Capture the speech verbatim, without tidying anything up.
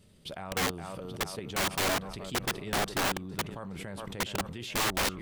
out of, out of the state general fund to keep it into the Department of Transportation. This year we're